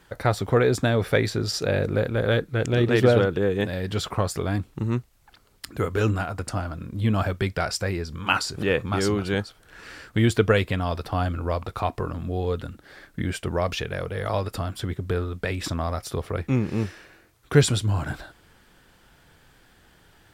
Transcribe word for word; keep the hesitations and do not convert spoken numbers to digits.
Castle Curtis now faces uh, la- la- la- la- Ladies Well, yeah, yeah. Uh, just across the lane. Mm-hmm. They were building that at the time, and you know how big that estate is. Massive. Yeah, massive, huge, massive. Yeah. We used to break in all the time and rob the copper and wood, and we used to rob shit out there all the time so we could build a base and all that stuff, right? Mm-mm. Christmas morning.